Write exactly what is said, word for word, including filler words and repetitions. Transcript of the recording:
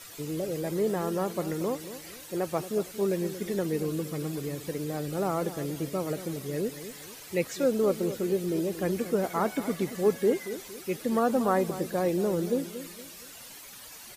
இல்லை, எல்லாமே நான் தான் பண்ணணும். ஏன்னா பசங்க ஸ்கூலில் நிறுத்திட்டு நம்ம இது ஒன்றும் பண்ண முடியாது சரிங்களா. அதனால் ஆடு கண்டிப்பாக வளர்க்க முடியாது. நெக்ஸ்ட்டு வந்து ஒருத்தவங்க சொல்லியிருந்தீங்க, கன்று ஆட்டுக்குட்டி போட்டு எட்டு மாதம் ஆயிடுத்துக்கா, இன்னும் வந்து